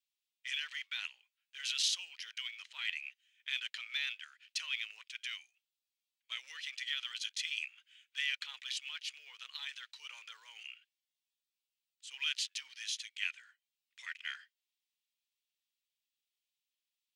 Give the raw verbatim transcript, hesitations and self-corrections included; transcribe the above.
In every battle, there's a soldier doing the fighting, and a commander telling him what to do. By working together as a team, they accomplish much more than either could on their own. So let's do this together, partner.